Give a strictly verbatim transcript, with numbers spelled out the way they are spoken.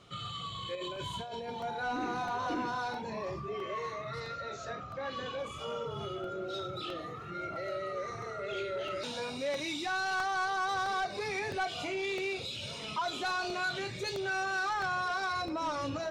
लसन मरान दिए शक्ल रसूल दिए मेरी याद रखी अजान विच नाम